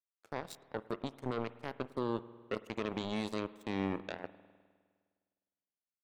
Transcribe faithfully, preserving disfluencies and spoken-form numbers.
cost of the economic capital that you're going to be using to uh,